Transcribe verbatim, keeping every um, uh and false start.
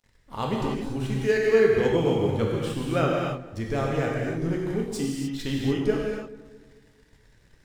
আমি তো খুশিতে একেবারে ডগমগ যখন শুনলাম যেটা আমি এতদিন ধরে খুঁজছি সেই বইটা